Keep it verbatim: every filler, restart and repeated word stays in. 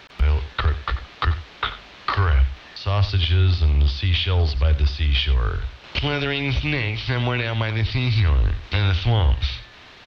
Crap. Sausages and seashells by the seashore. Slithering snakes somewhere down by the seashore. In the swamps.